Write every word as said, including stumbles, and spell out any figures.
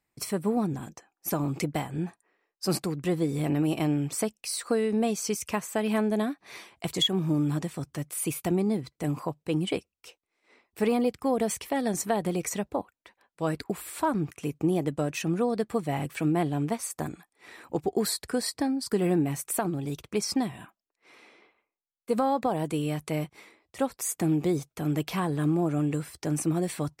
Förvånad, sa hon till Ben, som stod bredvid henne med en sex, sju Macy's-kassar i händerna, eftersom hon hade fått ett sista minuten shoppingryck. För enligt gårdagskvällens väderleksrapport var ett ofantligt nederbördsområde på väg från Mellanvästern, och på ostkusten skulle det mest sannolikt bli snö. Det var bara det att det, trots den bitande kalla morgonluften som hade fått